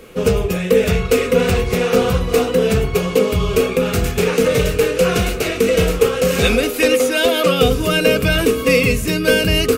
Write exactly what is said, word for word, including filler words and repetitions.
مثل ساره ولا به في زمنك